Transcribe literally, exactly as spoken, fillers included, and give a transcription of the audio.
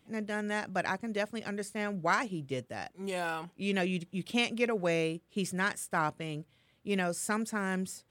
have done that, but I can definitely understand why he did that. Yeah. You know, you you can't get away. He's not stopping. You know, sometimes